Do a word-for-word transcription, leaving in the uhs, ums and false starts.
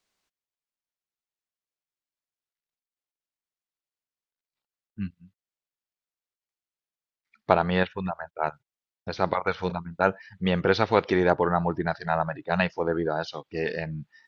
Ujú. Para mí es fundamental. Esa parte es fundamental. Mi empresa fue adquirida por una multinacional americana y fue debido a eso, que en,